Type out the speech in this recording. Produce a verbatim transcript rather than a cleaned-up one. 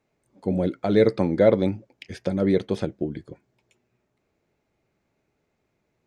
como el Allerton Garden, están abiertos al público.